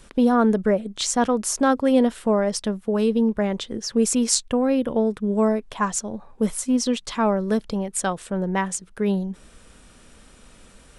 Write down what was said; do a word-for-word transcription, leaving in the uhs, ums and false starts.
beyond the bridge, settled snugly in a forest of waving branches, we see storied old Warwick Castle, with Caesar's Tower lifting itself from the massive green.